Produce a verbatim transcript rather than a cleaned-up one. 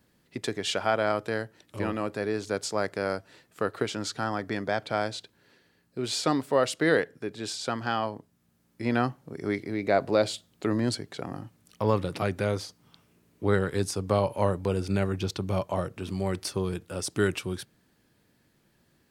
He took his shahada out there. If you oh. don't know what that is, that's like a, for a Christian, it's kind of like being baptized. It was something for our spirit that just somehow, you know, we we got blessed through music somehow. I love that. Like that's where it's about art, but it's never just about art. There's more to it, a spiritual experience.